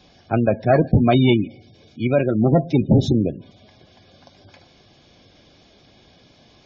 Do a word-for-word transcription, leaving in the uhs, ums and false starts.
அந்த கருப்பு மையை இவர்கள் முகத்தில் பூசுங்கள்.